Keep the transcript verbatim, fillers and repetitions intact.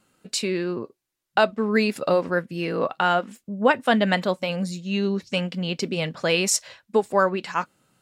to a brief overview of what fundamental things you think need to be in place before we talk